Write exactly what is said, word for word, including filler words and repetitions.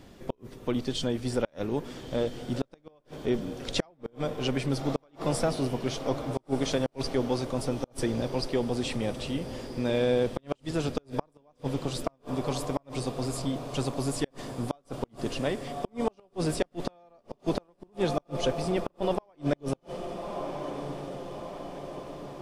politycznej w Izraelu i dlatego chciałbym, żebyśmy zbudowali konsensus wokół określenia polskie obozy koncentracyjne, polskie obozy śmierci, ponieważ widzę, że to jest bardzo łatwo wykorzystywane przez, opozycji, przez opozycję w walce politycznej, pomimo że opozycja półtora, od półtora roku również zna ten przepis i nie proponowała innego